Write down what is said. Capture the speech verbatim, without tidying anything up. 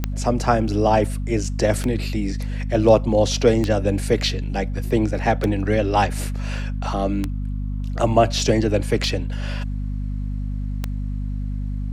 Sometimes life is definitely a lot more stranger than fiction. Like the things that happen in real life um, are much stranger than fiction.